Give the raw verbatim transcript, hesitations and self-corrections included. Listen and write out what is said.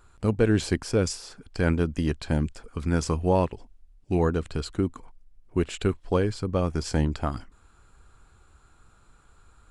No better success attended the attempt of Nezahualcóyotl, Lord of Tezcuco, which took place about the same time.